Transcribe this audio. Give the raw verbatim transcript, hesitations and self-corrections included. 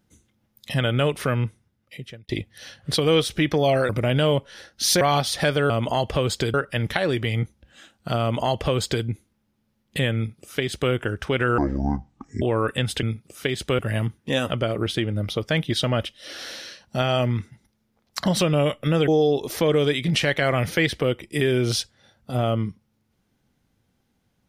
and a note from H M T. And so those people are, but I know Sarah, Ross, Heather, um, all posted, and Kylie Bean, um, all posted in Facebook or Twitter or Instagram, Facebookgram yeah. about receiving them. So thank you so much. Um, also, no, another cool photo that you can check out on Facebook is um,